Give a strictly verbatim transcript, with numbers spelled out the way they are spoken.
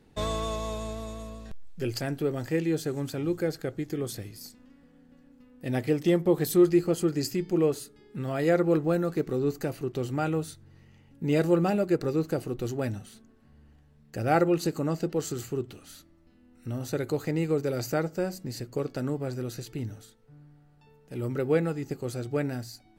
Del Santo Evangelio según San Lucas, capítulo seis. En aquel tiempo Jesús dijo a sus discípulos: No hay árbol bueno que produzca frutos malos, ni árbol malo que produzca frutos buenos. Cada árbol se conoce por sus frutos. No se recogen higos de las zarzas, ni se cortan uvas de los espinos. Del hombre bueno dice cosas buenas,